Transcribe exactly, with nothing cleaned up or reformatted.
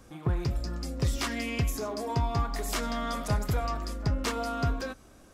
We wait, the streets I walk are sometimes dark.